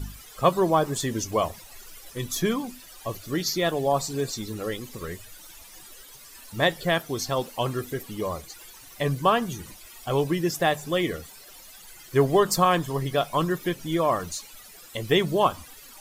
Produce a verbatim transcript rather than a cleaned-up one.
Cover wide receivers well. In two of three Seattle losses this season, they're eight and three, Metcalf was held under fifty yards. And mind you, I will read the stats later. There were times where he got under fifty yards, and they won.